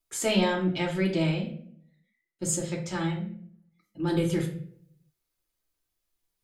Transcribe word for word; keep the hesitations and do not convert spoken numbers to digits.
six a m every day, Pacific time, Monday through